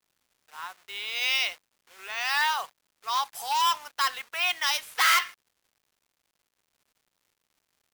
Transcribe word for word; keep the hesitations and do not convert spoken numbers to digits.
ตามดีแล้วรอพ้องตัดริบบิ้นหน่อยสัตว์